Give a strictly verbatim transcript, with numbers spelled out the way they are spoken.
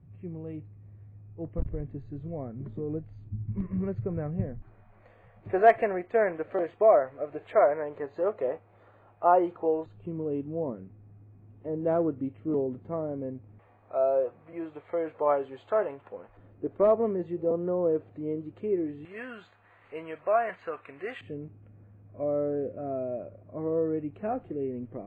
accumulate open parenthesis one. So let's let's come down here, because I can return the first bar of the chart, and I can say, okay, I equals accumulate one, and that would be true all the time, and uh, use the first bar as your starting point. The problem is you don't know if the indicators used in your buy and sell condition are uh, are already calculating properly.